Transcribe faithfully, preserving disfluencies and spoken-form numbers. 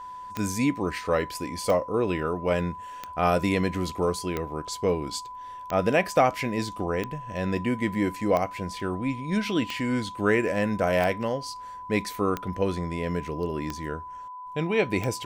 the zebra stripes that you saw earlier when uh, the image was grossly overexposed. Uh, the next option is grid, and they do give you a few options here. We usually choose grid and diagonals, makes for composing the image a little easier. And we have the histogram